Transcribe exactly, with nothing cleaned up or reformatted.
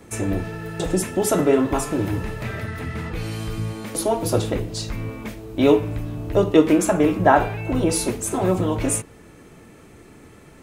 Já fui expulsa do banheiro masculino. Eu sou uma pessoa diferente. E eu, eu, eu tenho que saber lidar com isso, senão eu vou enlouquecer.